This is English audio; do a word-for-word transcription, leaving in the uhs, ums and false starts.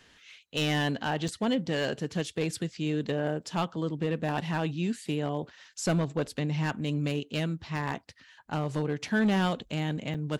And I just wanted to, to touch base with you to talk a little bit about how you feel some of what's been happening may impact uh, voter turnout and, and what